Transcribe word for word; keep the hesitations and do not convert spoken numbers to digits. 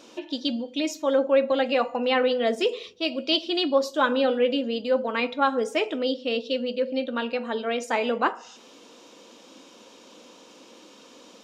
কি কি বুক list follow কৰিব লাগে অসমীয়া আৰু ইংৰাজী সেই গুটেইখিনি বস্তু আমি অলৰেডি ভিডিও বনাই থোৱা হৈছে তুমি সেই সেই ভিডিওখিনি তোমালকে ভালদৰে চাই লবা